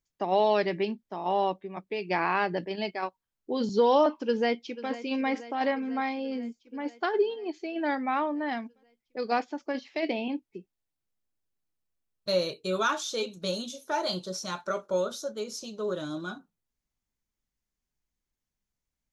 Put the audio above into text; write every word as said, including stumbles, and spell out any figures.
história bem top, uma pegada bem legal. Os outros é tipo assim, uma história mais, uma historinha assim, normal, né? Eu gosto das coisas diferentes. É, eu achei bem diferente, assim, a proposta desse dorama.